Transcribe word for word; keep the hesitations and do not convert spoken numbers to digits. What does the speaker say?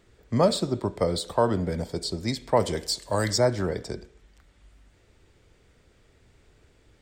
Most of the proposed carbon benefits of these projects are exaggerated.